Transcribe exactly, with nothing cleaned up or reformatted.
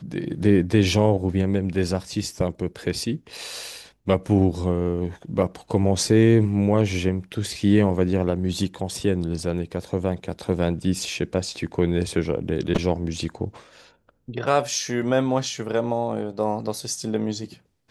des, des, des genres ou bien même des artistes un peu précis. Bah pour, euh, bah pour commencer, moi j'aime tout ce qui est, on va dire, la musique ancienne, les années quatre-vingts, quatre-vingt-dix. Je sais pas si tu connais ce genre, les, les genres musicaux. Grave, je suis, même moi, je suis vraiment euh, dans, dans ce style de musique.